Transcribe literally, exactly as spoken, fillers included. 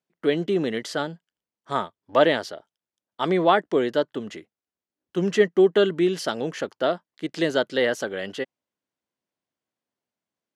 Twenty मिनिट्सांन? हां, बरें आसा. आमी वाट पळयतात तुमची. तुमचें टोटल बील सांगूंक शकता, कितलें जातलें ह्या सगळ्याचें?